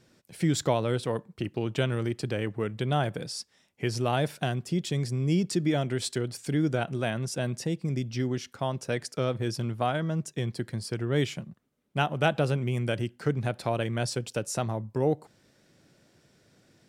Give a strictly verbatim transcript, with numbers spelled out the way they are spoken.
Few scholars, or people generally today, would deny this. His life and teachings need to be understood through that lens and taking the Jewish context of his environment into consideration. Now, that doesn't mean that he couldn't have taught a message that somehow broke